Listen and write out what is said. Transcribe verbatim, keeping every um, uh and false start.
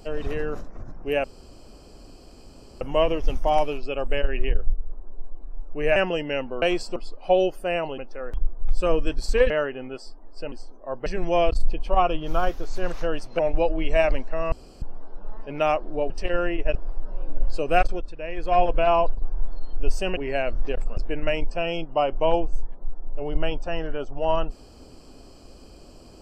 buried here. We have mothers and fathers that are buried here. We have family members, based whole family cemetery. So the decision buried in this cemetery, our vision was to try to unite the cemeteries on what we have in common and not what Terry had. So that's what today is all about. The cemetery we have different. It's been maintained by both, and we maintain it as one.